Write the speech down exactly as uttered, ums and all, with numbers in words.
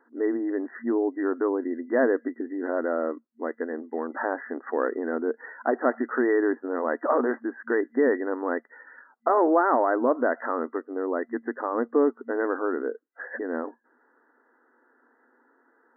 maybe even fueled your ability to get it because you had a like an inborn passion for it. You know, that I talk to creators and they're like, oh, there's this great gig, and I'm like, oh wow, I love that comic book, and they're like, it's a comic book? I never heard of it. You know.